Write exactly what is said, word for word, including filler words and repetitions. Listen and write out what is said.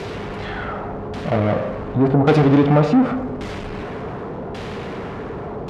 Если мы хотим выделить массив,